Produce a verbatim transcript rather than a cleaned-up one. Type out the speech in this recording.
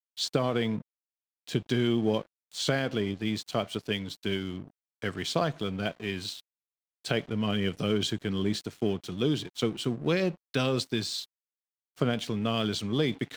starting to do what sadly these types of things do every cycle, and that is take the money of those who can least afford to lose it. So, so where does this financial nihilism lead? Because